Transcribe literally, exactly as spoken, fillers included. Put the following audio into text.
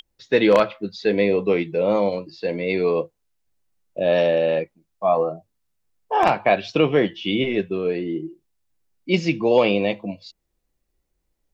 estereótipo de ser meio doidão, de ser meio, é, como fala, ah, cara, extrovertido e easygoing, né, como